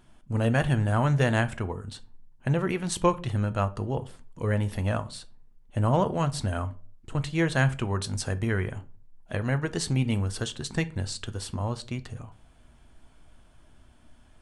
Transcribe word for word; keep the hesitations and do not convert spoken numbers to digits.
When I met him now and then afterwards, I never even spoke to him about the wolf, or anything else. And all at once now, twenty years afterwards in Siberia, I remember this meeting with such distinctness to the smallest detail.